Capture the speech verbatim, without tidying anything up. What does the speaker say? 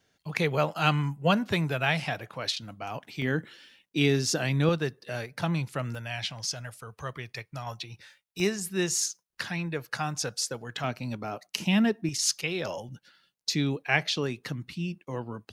Okay, well, um, one thing that I had a question about here is I know that uh, coming from the National Center for Appropriate Technology, is this kind of concepts that we're talking about, can it be scaled to actually compete or replace